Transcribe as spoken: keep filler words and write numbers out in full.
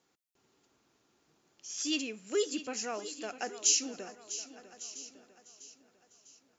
сири выйди пожалуйста от чуда